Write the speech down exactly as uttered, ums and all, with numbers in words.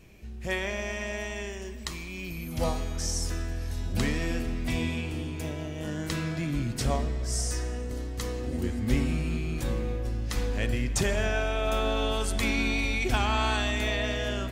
And he walks with me and he talks with me and he tells